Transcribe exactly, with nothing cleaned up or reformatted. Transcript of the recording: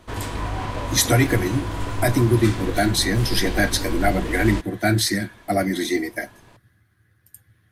Històricament, ha tingut importància en societats que donaven gran importància a la virginitat.